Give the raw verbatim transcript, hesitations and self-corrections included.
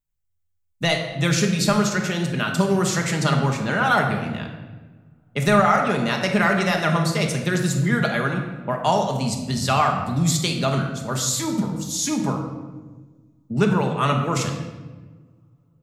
that there should be some restrictions, but not total restrictions on abortion. They're not arguing that. If they were arguing that, they could argue that in their home states. Like, there's this weird irony where all of these bizarre blue state governors who are super, super liberal on abortion